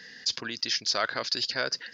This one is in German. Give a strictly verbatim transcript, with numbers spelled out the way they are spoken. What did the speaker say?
politischen Zaghaftigkeit,